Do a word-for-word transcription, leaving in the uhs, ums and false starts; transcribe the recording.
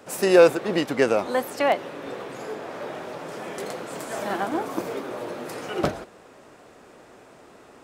See uh, the baby together. Let's do it. So.